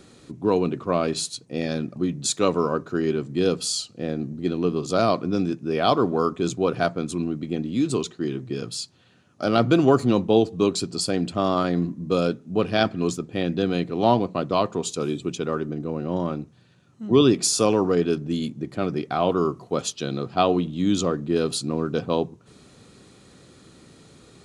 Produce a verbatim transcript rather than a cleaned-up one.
grow into Christ and we discover our creative gifts and begin to live those out. And then the, the outer work is what happens when we begin to use those creative gifts. And I've been working on both books at the same time, but what happened was the pandemic, along with my doctoral studies, which had already been going on, mm-hmm. really accelerated the, the kind of the outer question of how we use our gifts in order to help